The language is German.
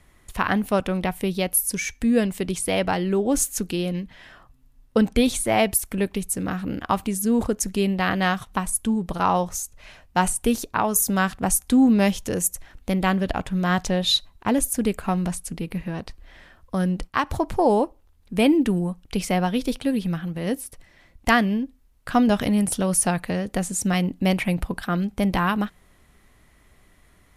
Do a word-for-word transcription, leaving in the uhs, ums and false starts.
Verantwortung dafür jetzt zu spüren, für dich selber loszugehen und dich selbst glücklich zu machen, auf die Suche zu gehen danach, was du brauchst, was dich ausmacht, was du möchtest, denn dann wird automatisch alles zu dir kommen, was zu dir gehört. Und apropos, wenn du dich selber richtig glücklich machen willst, dann komm doch in den Slow Circle, das ist mein Mentoring-Programm, denn da mach